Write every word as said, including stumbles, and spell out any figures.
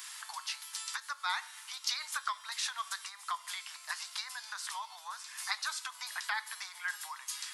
coaching. With the bat, he changed the complexion of the game completely as he came in the slog overs and just took the attack to the England bowling.